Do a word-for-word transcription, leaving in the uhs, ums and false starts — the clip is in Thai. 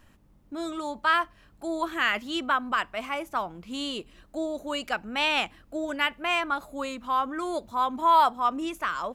มึงรู้ปะกูหาที่บำบัดไปให้สองที่กูคุยกับแม่กูนัดแม่มาคุยพร้อมลูกพร้อมพ่อพร้อมพี่สาว